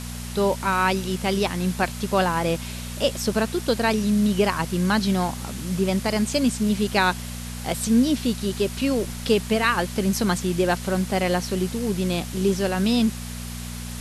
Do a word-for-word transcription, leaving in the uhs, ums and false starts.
agli italiani in particolare e soprattutto tra gli immigrati. Immagino diventare anziani significa eh, significhi che più che per altri insomma si deve affrontare la solitudine, l'isolamento